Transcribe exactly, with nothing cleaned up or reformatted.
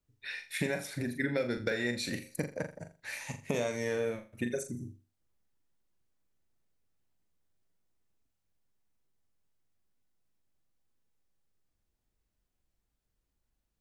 في ناس كتير ما بتبينش. يعني في ناس كتير.